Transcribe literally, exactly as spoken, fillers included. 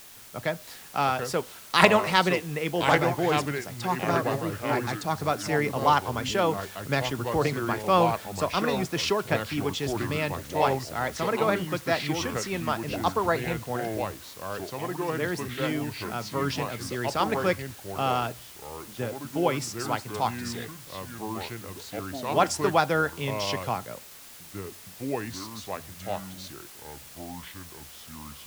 Okay? Uh, okay. So I don't have uh, so it enabled by my voice because I talk about I, I talk about Siri a lot on my show. I'm actually recording with my phone. So I'm going to use the shortcut key, which is Command twice. All right. So I'm going to go ahead and click that. You should see in my in the upper right hand corner. All right. So I'm going to go ahead. There's the new uh, version of Siri. So I'm going to click uh, the voice so I can talk to Siri. What's the weather in Chicago? The voice so I can talk to Siri.